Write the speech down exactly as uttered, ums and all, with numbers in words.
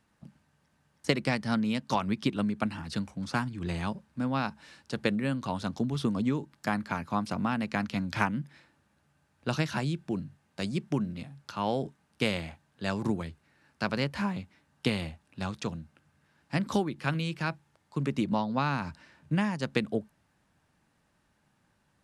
เศรษฐกิจตอนนี้ก่อนวิกฤตเรามีปัญหาเชิงโครงสร้างอยู่แล้วไม่ว่าจะเป็นเรื่องของสังคมผู้สูงอายุการขาดความสามารถในการแข่งขันเราคล้ายๆญี่ปุ่นแต่ญี่ปุ่นเนี่ยเขาแก่แล้วรวยแต่ประเทศไทยแก่แล้วจนฉะนั้นโควิดครั้งนี้ครับคุณปิติมองว่าน่าจะเป็นโอก